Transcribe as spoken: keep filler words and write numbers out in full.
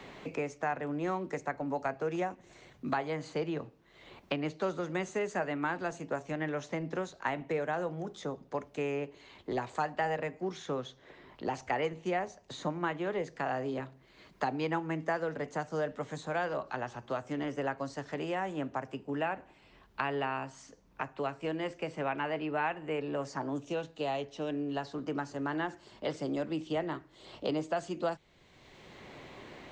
Que esta reunión, que esta convocatoria vaya en serio. En estos dos meses, además, la situación en los centros ha empeorado mucho porque la falta de recursos, las carencias son mayores cada día. También ha aumentado el rechazo del profesorado a las actuaciones de la consejería y, en particular, a las actuaciones que se van a derivar de los anuncios que ha hecho en las últimas semanas el señor Viciana. En esta situación